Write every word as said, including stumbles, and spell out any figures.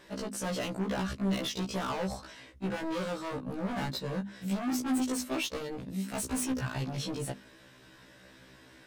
Solch ein Gutachten entsteht ja auch über mehrere Monate. Wie muss man sich das vorstellen? Was passiert da eigentlich in dieser